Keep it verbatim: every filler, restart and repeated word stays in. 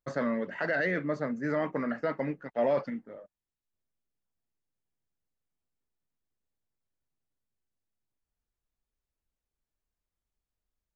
مثلا، ودي حاجه عيب مثلا. دي زمان كنا نحتاج، كان ممكن خلاص انت.